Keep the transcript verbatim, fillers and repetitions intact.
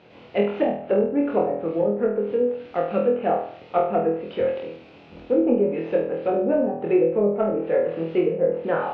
except those required for war purposes, or public health, or public security. We can give you service, but it will have to be the full party service and see the hearse now.